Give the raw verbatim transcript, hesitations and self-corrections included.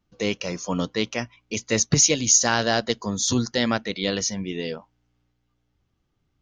Biblioteca y Fonoteca está especializada de consulta de materiales en video.